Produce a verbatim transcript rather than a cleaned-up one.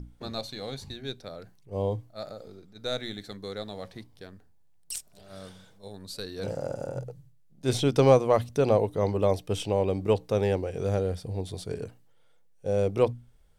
Men alltså jag har ju skrivit här. Ja. Det där är ju liksom början av artikeln. Vad hon säger. Det slutar med att vakterna och ambulanspersonalen brottar ner mig. Det här är hon som säger. Brott